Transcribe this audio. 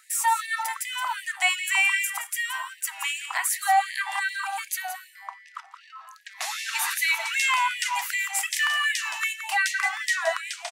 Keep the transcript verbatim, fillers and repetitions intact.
Someone to do the things they used to do to me. I swear I know you do. If you take me out in the fancy car, we can in the rain.